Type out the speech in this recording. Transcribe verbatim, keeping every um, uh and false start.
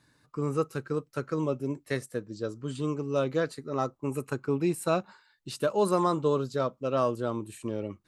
Aklınıza takılıp takılmadığını test edeceğiz. Bu jingle'lar gerçekten aklınıza takıldıysa işte o zaman doğru cevapları alacağımı düşünüyorum.